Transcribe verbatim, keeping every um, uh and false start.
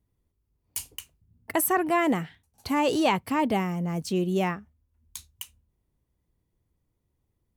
Ƙasar Ghana ta yi iyaka da Najeriya.